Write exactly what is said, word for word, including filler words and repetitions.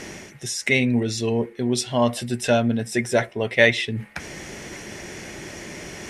The skiing resort, it was hard to determine its exact location.